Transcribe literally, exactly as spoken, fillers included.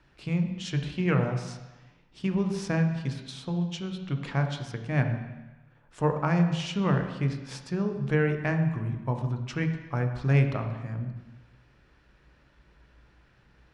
king should hear us, he will send his soldiers to catch us again, for I am sure he is still very angry over the trick I played on him.